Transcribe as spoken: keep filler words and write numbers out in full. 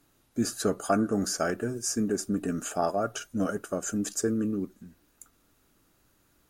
Bis zur Brandungsseite sind es mit dem Fahrrad nur etwa fünfzehn Minuten.